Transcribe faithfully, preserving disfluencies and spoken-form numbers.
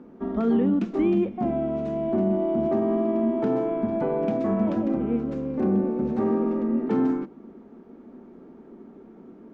pollute the air.